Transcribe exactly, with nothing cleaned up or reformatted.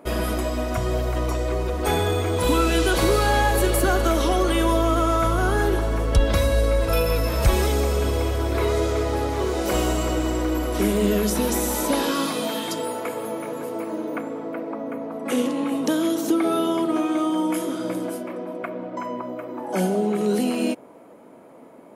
There's a sound in the throne room. Only